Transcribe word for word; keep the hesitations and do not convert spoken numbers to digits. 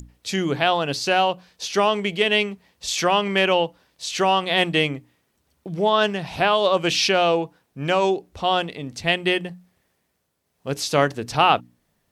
to Hell in a Cell. Strong beginning, strong middle, strong ending. One hell of a show, no pun intended. Let's start at the top.